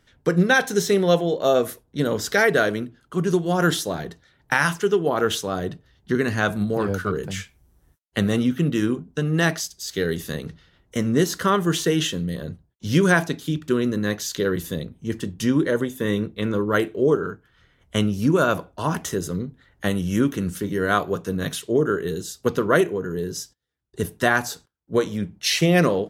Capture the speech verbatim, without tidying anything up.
but not to the same level of, you know, skydiving. Go do the water slide. After the water slide, you're going to have more yeah, courage. And then you can do the next scary thing. In this conversation, man, you have to keep doing the next scary thing. You have to do everything in the right order. And you have autism, and you can figure out what the next order is, what the right order is, if that's what you channel